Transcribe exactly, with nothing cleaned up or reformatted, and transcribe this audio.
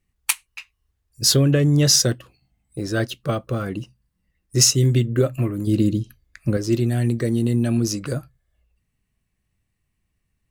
Ensonda nnya ssatu eza kipaapaali zisimbiddwa mu lunyiriri nga zirinaaniganye ne Namuziga